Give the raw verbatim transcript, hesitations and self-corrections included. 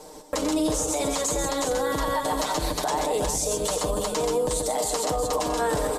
Aprendiste a saludar, parece que hoy me gustas un poco más.